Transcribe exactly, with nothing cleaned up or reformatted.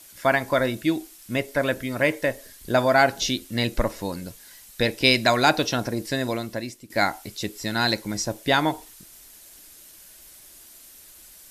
fare ancora di più, metterle più in rete, lavorarci nel profondo, perché da un lato c'è una tradizione volontaristica eccezionale, come sappiamo,